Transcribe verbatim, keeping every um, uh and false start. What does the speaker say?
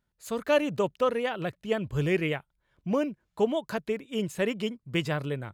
ᱥᱚᱨᱠᱟᱨᱤ ᱫᱚᱯᱛᱚᱨ ᱨᱮᱭᱟᱜ ᱞᱟᱹᱠᱛᱤᱭᱟᱱ ᱵᱷᱟᱹᱞᱟᱹᱭ ᱨᱮᱭᱟᱜ ᱢᱟᱹᱱ ᱠᱚᱢᱚᱜ ᱠᱷᱟᱹᱛᱤᱨ ᱤᱧ ᱥᱟᱹᱨᱤᱜᱮᱧ ᱵᱮᱡᱟᱨ ᱞᱮᱱᱟ ᱾